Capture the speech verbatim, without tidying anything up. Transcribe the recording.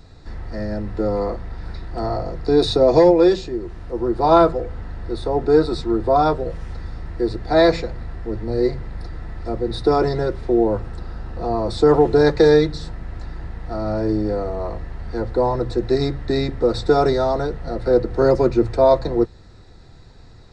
And uh, uh, this uh, whole issue of revival, this whole business of revival, is a passion with me. I've been studying it for uh, several decades. I uh, have gone into deep, deep uh, study on it. I've had the privilege of talking with